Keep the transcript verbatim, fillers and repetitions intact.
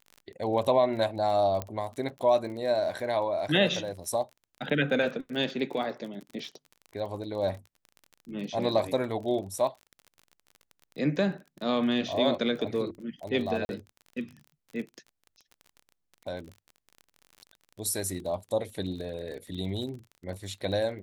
هو طبعا احنا كنا حاطين القواعد ان هي اخرها اخرها ماشي. ثلاثة صح؟ اخرها ثلاثة، ماشي، ليك واحد كمان، قشطة. كده فاضل لي واحد. ماشي انا يا اللي سيدي. هختار الهجوم صح؟ انت اه ماشي، ايوه انت اه لك انا الدور، ال- ماشي انا اللي ابدأ. عليا. ابدأ. ابدأ. حلو. بص يا سيدي هختار في ال- في اليمين مفيش كلام.